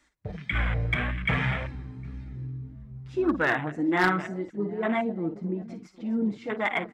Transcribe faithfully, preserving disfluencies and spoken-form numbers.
Cuba has announced that it will be unable to meet its June sugar